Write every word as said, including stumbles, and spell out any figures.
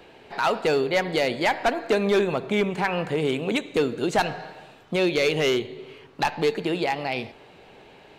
Tảo trừ đem về giác tánh chân như mà kim thăng thể hiện mới dứt trừ tử sanh. Như vậy thì đặc biệt cái chữ dạng này